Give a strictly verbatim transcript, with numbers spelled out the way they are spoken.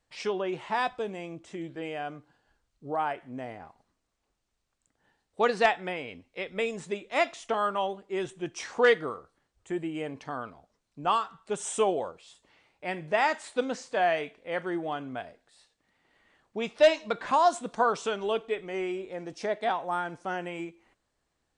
actually happening to them right now. What does that mean? It means the external is the trigger to the internal, not the source. And that's the mistake everyone makes. We think because the person looked at me in the checkout line funny,